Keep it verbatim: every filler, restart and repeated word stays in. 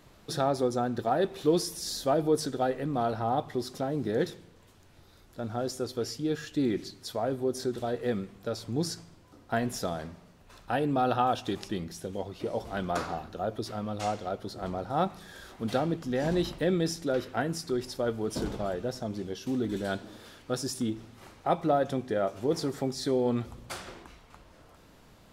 H soll sein drei plus zwei Wurzel drei m mal h plus Kleingeld. Dann heißt das, was hier steht, zwei Wurzel drei m, das muss eins sein. ein mal h steht links, dann brauche ich hier auch ein mal h. drei plus ein mal h, drei plus ein mal h. Und damit lerne ich, m ist gleich eins durch zwei Wurzel drei. Das haben Sie in der Schule gelernt. Was ist die Ableitung der Wurzelfunktion?